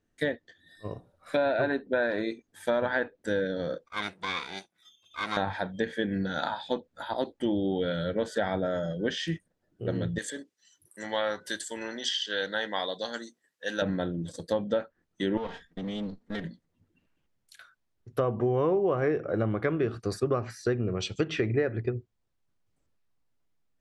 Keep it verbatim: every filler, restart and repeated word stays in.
اوكي. اه. فقالت بقى ايه، فراحت آه، قالت بقى ايه، انا هدفن، هحط هحطه آه، راسي على وشي لما امم. اتدفن، وما تدفنونيش نايمة على ظهري الا لما الخطاب ده يروح لمين، لابني. طب وهو هي... لما كان بيغتصبها في السجن ما شافتش رجليه قبل كده؟